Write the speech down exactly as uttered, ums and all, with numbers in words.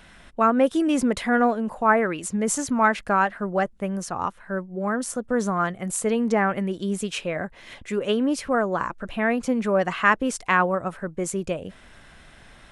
While making these maternal inquiries, Missus March got her wet things off, her warm slippers on, and sitting down in the easy chair, drew Amy to her lap, preparing to enjoy the happiest hour of her busy day.